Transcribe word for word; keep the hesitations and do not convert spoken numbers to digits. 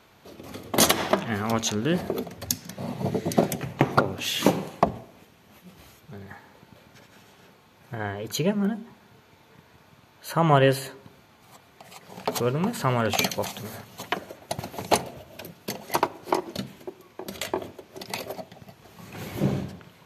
Ha, ochildi. Xo'sh. Mana. Ha, ichiga mana samoryos. Ko'rdingmi? Samoryos tushib qolibdi.